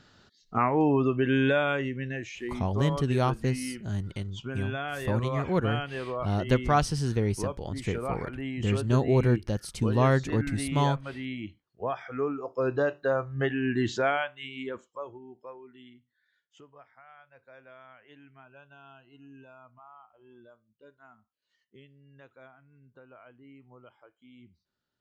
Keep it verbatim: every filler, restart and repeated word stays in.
Call into the office and, and you know, phone in your order. Uh, the process is very simple and straightforward. There's no order that's too large or too small.